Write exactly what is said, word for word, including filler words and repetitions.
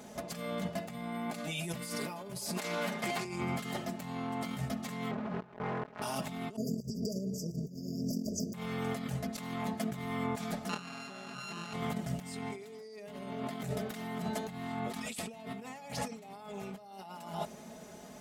die uns draußen begegnen. Aber die ganze Zeit zu gehen. Und ich bleib nächtelang wach.